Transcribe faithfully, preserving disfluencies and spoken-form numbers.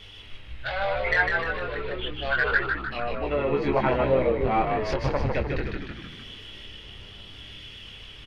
muna wasi waxaa safarka